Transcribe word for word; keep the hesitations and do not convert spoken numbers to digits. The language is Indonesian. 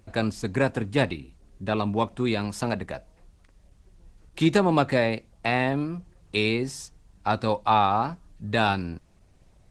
akan segera terjadi dalam waktu yang sangat dekat. Kita memakai am, is, atau are, dan